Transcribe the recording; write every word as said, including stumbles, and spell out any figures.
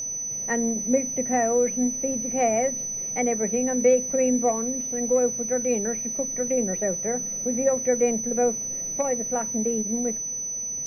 and milk the cows and feed the calves and everything, and bake cream buns and go out for their dinners and cook their dinners out there. We'd be out there then till about five o'clock in the evening with